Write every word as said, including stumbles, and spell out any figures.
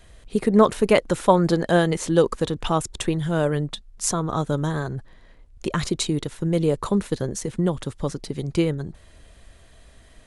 He could not forget the fond and earnest look that had passed between her and some other man, the attitude of familiar confidence if not of positive endearment.